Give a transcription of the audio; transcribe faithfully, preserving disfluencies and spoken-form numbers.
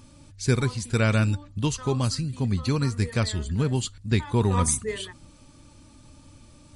se registraran dos coma cinco millones de casos nuevos de coronavirus.